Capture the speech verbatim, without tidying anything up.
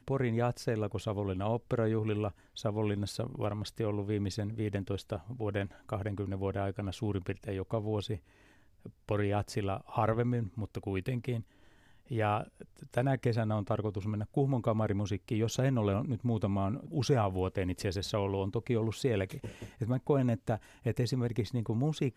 Porin jatseilla kuin Savonlinnan oopperajuhlilla. Savonlinnassa varmasti ollut viimeisen viidentoista vuoden, kahdenkymmenen vuoden aikana suurin piirtein joka vuosi. Porin jatsilla harvemmin, mutta kuitenkin. Ja tänä kesänä on tarkoitus mennä Kuhmon kamarimusiikkiin, jossa en ole nyt muutamaan useaan vuoteen itse asiassa ollut, on toki ollut sielläkin. Et mä koen, että, että esimerkiksi niin kuin musiik,